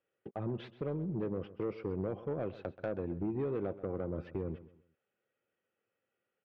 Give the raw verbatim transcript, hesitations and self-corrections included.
Armstrong demostró su enojo al sacar el vídeo de la programación.